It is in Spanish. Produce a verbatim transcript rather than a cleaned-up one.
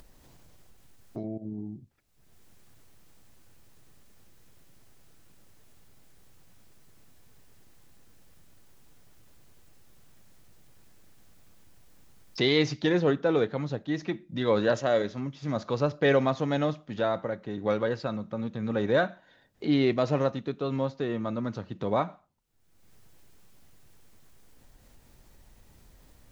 Uh, Sí, si quieres, ahorita lo dejamos aquí. Es que, digo, ya sabes, son muchísimas cosas, pero más o menos, pues ya para que igual vayas anotando y teniendo la idea. Y vas al ratito, de todos modos, te mando un mensajito, ¿va?